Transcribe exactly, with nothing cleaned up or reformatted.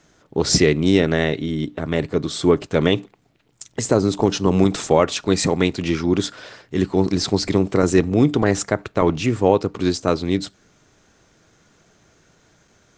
Oceania, né, e América do Sul aqui também. Estados Unidos continua muito forte, com esse aumento de juros, ele, eles conseguiram trazer muito mais capital de volta para os Estados Unidos,